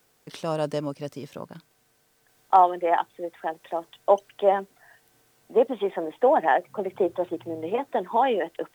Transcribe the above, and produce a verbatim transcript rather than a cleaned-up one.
klara demokratifråga? Ja, men det är absolut självklart. Och eh, det är precis som det står här. Kollektivtrafikmyndigheten har ju ett upp